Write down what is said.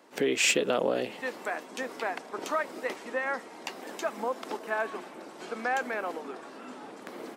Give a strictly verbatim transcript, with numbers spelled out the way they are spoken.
pretty shit that way. Dispatch, dispatch, for Christ's sake, you there? We've got multiple casualties. There's a madman on the loose.